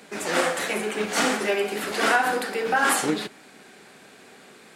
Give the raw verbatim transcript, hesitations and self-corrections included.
Très éclectique, vous avez été photographe au tout départ. Oui.